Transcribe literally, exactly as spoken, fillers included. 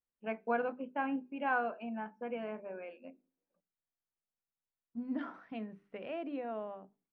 Recuerdo que estaba inspirado en la serie de Rebelde. No, en serio.